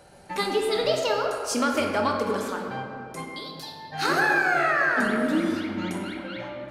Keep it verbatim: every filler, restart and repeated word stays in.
感じするでしょ。しません、黙ってください。はあ。